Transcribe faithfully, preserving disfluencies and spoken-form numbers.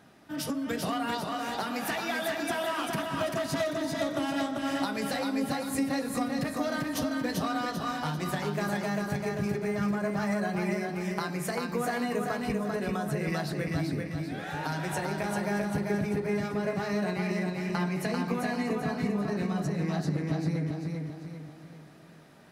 শুনবে ধরা আমি চাই আলেম যারা থাকবে দেশে মুক্ত তারা আমি চাই আমি চাই সিনের কণ্ঠে কোরআন শুনবে ধরা আমি চাই কারাগার থেকে ফিরবে আমার ভাইয়েরা নিয়ে আমি চাই কোরআনের পাখির ওদের মাঝে আসবে ফিরবে আমি চাই কারাগার থেকে ফিরবে আমার ভাইয়েরা নিয়ে আমি চাই কোরআনের পাখির ওদের মাঝে আসবে ফিরবে